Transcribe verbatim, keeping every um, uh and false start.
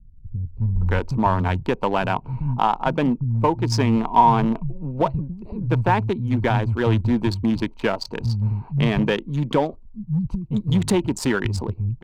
Uh, tomorrow night, get the let out. Uh, I've been focusing on what the fact that you guys really do this music justice, and that you don't, you take it seriously.